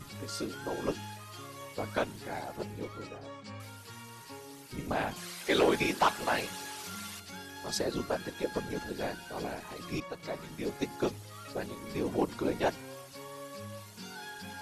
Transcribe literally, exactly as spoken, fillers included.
cái sự nỗ lực và cần cả rất nhiều thời gian. Nhưng mà cái lối đi tắt này nó sẽ giúp bạn tiết kiệm rất nhiều thời gian. Đó là hãy ghi tất cả những điều tích cực và những điều buồn cười nhất